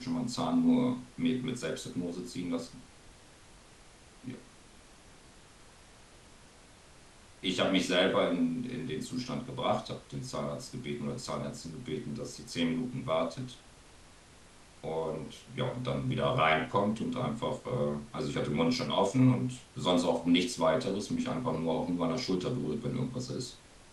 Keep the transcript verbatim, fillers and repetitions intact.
schon mal einen Zahn nur mit, mit Selbsthypnose ziehen lassen. Ja. Ich habe mich selber in, in den Zustand gebracht, habe den Zahnarzt gebeten oder Zahnärztin gebeten, dass sie zehn Minuten wartet und ja, und dann wieder reinkommt und einfach, äh, also ich hatte den Mund schon offen und sonst auch nichts weiteres, mich einfach nur auch nur an der Schulter berührt, wenn irgendwas ist.